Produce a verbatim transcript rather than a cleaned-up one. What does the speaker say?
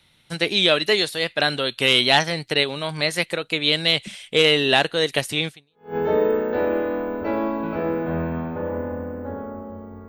Y ahorita yo estoy esperando que ya entre unos meses creo que viene el arco del Castillo Infinito.